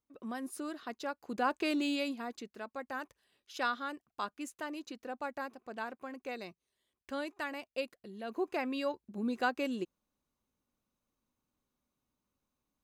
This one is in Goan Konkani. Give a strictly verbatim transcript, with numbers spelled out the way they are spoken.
मंसूर हाच्या खुदा के लिए ह्या चित्रपटांत शाहान पाकिस्तानी चित्रपटांत पदार्पण केलें, थंय ताणें एक लघु कॅमियो भुमिका केल्ली.